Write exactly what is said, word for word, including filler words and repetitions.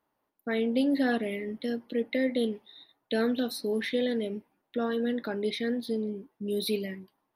Findings are interpreted in terms of social and employment conditions in New Zealand.